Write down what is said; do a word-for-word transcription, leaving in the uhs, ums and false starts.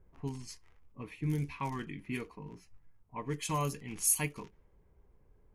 Examples of human-powered vehicles are rickshaws and cycle.